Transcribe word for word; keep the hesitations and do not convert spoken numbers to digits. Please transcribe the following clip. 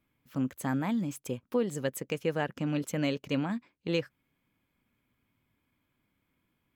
Функциональности пользоваться кофеваркой Multinel Crema легко.